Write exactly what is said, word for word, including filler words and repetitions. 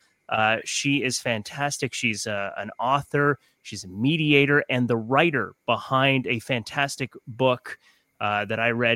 Uh, she is fantastic. She's a, an author. She's a mediator and the writer behind a fantastic book uh, that I read